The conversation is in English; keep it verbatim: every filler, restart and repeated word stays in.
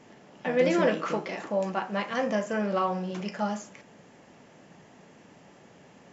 I really want to cook at home but my aunt doesn't allow me because